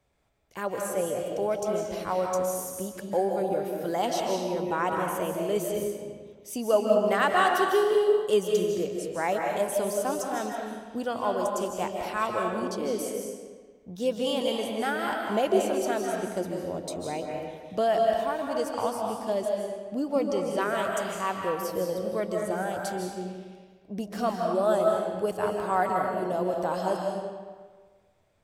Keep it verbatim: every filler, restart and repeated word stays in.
I would say, authority and power to speak over your flesh, over your body, and say, listen, see, what we're not about to do is do this, right? And so sometimes we don't always take that power. We just give in, and it's not, maybe sometimes it's because we want to, right? But part of it is also because we were designed to have those feelings. We were designed to become one with our partner, you know, with our husband.